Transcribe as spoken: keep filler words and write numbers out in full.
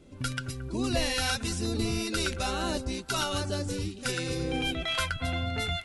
Kulea vizuri ni bahati kwa wazazi.